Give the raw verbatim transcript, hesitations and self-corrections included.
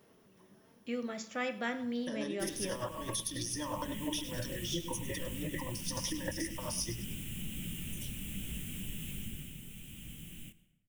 You must try banh mi when you are here. L'India est utilisé un aliment climatologique pour déterminer les conditions climatiques ainsi.